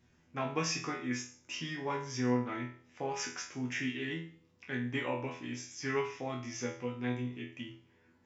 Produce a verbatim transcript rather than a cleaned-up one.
Number sequence is T one zero nine four six two three A and date of birth is zero four December nineteen eighty